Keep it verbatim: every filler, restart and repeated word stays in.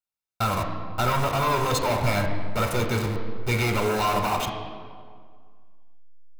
I don't know. I don't know. I don't know if it's all pan, but I feel like there's a, they gave a lot of options.